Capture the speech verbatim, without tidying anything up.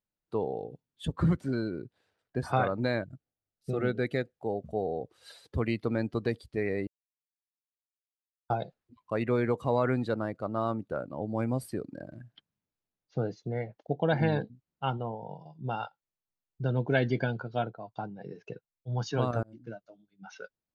と、植物ですかはい。らね。それうん。で結構こう、トリートメントできてはい。なんか色々変わるんじゃないかなみたいな思いますよね。そうですね。ここら辺、うん。あの、まあ、どのくらい時間かかるか分かんないですけど、面白いトはい。ピックだと思います。